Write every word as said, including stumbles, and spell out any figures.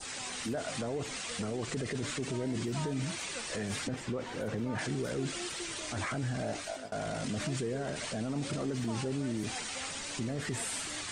لا ده هو ده هو كده كده صوته جامد جدا، في نفس الوقت اغانيه حلوه قوي، الحانها ما فيش زيها. يعني انا ممكن اقول لك بالنسبه لي ينافس